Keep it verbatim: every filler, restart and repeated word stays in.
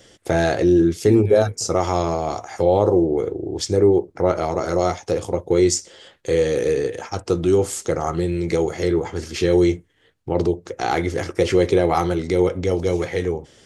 فالفيلم ده بصراحة حوار و- وسيناريو رائع رائع رائع، حتى إخراج كويس. آه، آه، حتى الضيوف كانوا عاملين جو حلو. أحمد الفيشاوي برضو عاجي في الآخر كده شوية كده، وعمل جو جو جو حلو.